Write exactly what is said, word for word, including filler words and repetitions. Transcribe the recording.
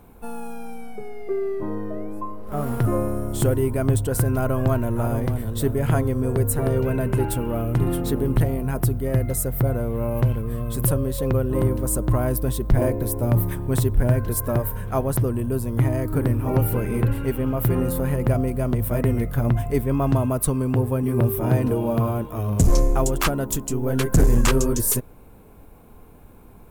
Oh. Shorty got me stressing, I don't wanna lie. Wanna she been hanging me with tie when I glitch around. Glitch she been playing hard to get, that's a federal. federal. She told me she ain't gonna leave, was surprised when she packed the stuff. When she packed the stuff, I was slowly losing hair, couldn't hold for it. Even my feelings for her got me, got me fighting to come. Even my mama told me move on, you gon' find the one. Oh. I was trying to treat you well, they couldn't do the same.